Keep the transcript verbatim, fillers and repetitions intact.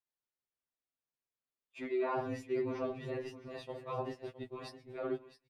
Julia Harris est aujourd'hui la destination phare des atouts touristiques vers le tourisme.